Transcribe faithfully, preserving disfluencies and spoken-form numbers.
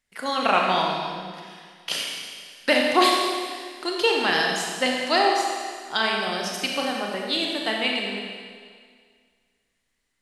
Con Ramón. Después, ¿con quién más? Después, ay no, esos tipos de montañita también.